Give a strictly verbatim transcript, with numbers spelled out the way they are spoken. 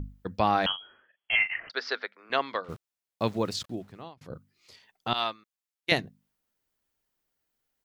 by a specific number of what a school can offer. Um, again,